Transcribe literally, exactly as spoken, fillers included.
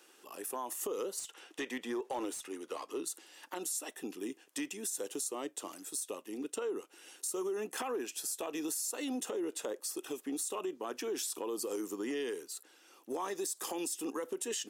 life are, first, did you deal honestly with others? And secondly, did you set aside time for studying the Torah? So we're encouraged to study the same Torah texts that have been studied by Jewish scholars over the years. Why this constant repetition?